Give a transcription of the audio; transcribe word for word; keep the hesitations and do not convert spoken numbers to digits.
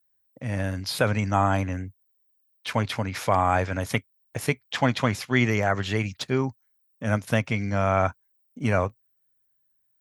and seventy-nine in twenty twenty-five, and I think I think twenty twenty-three they averaged eighty-two, and I'm thinking, uh, you know,